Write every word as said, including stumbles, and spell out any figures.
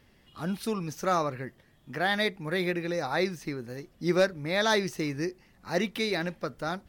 அன்சுல் மிஸ்ரா அவர்கள் கிரானைட் முறைகேடுகளை ஆய்வு செய்வதை இவர் மேலாய்வு செய்து அறிக்கை அனுப்பத்தான்